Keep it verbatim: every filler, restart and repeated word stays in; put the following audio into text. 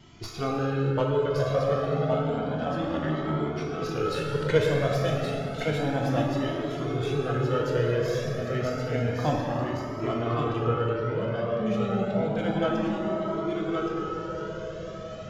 Strony adwokacja podkreślą na wstępie, podkreślą na wstępie, że sygnalizacja jest, to jest kontra, to jest mamy liczbę regulatyw, później regulatyw, regulatyw